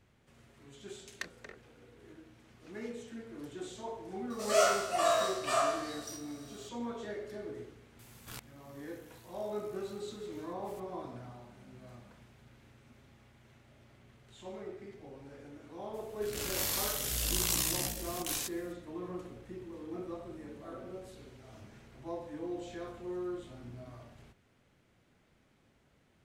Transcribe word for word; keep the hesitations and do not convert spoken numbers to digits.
It was just, the main street, there was just so, when we were waiting for the street, there was just so much activity. You know, you had all the businesses and they're all gone now. And, uh, so many people, and, and all the places that apartments, you can walk down the stairs, delivering to people that lived up in the apartments, and uh, above the old Schefflers, and uh,